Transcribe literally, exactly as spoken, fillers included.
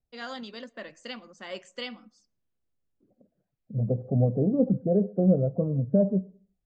llegado a niveles, pero extremos, o sea, extremos. Bueno, pues como te digo, si quieres, puedes hablar con los muchachos